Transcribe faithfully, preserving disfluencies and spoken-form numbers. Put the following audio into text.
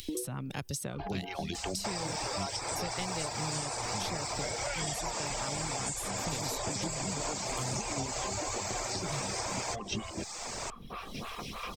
some episode went to, to end it in the short clip. And this is the Alan Watts.